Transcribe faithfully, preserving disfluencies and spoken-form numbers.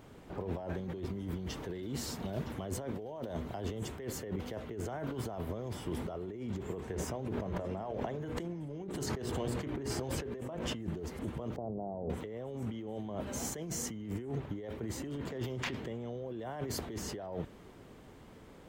aprovada em dois mil e vinte e três, né? Mas agora a gente percebe que, apesar dos avanços da Lei de Proteção do Pantanal, ainda tem muitas questões que precisam ser debatidas. O Pantanal é um bioma sensível e é preciso que a gente tenha um olhar especial